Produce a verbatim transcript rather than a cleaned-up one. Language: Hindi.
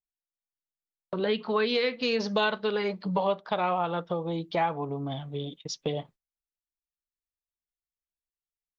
तो लाइक वही है कि इस बार तो लाइक बहुत खराब हालत हो गई, क्या बोलूं मैं अभी इस पे।